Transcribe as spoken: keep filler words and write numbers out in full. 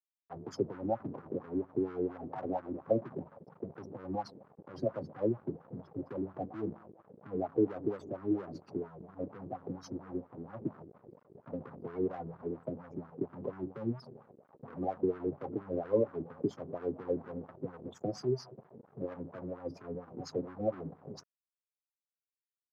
Así tenemos la energía y la carga energética. Entonces tenemos nosotros países, en especial en Cataluña, en aquellas dos familias que no cuentan con un salario geográfico, para contribuir a realizar las condiciones, la materialización de valor del proceso a través de la implementación de las fases, realizando la seguridad